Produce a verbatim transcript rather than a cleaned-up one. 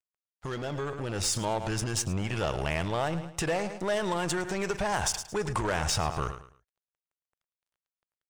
Remember when a small business needed a landline? Today, landlines are a thing of the past with Grasshopper.